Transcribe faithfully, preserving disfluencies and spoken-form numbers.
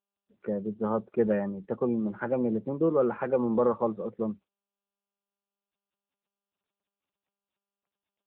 كبيتزا هات كده يعني تاكل من حاجة من الاتنين دول ولا حاجة من بره خالص أصلا؟